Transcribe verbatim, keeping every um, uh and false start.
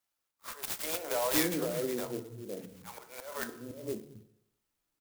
pristine values, right? You know, and would never, never